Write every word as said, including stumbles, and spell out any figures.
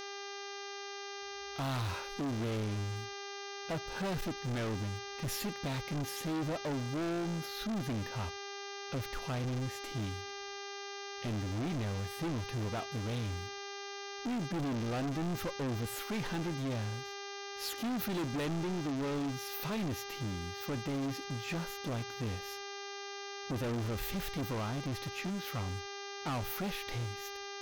Ah, the rain. A perfect moment to sit back and savor a warm, soothing cup of Twinings tea. And we know a thing or two about the rain. We've been in London for over three hundred years, skillfully blending the world's finest teas for days just like this. With over fifty varieties to choose from, our fresh taste,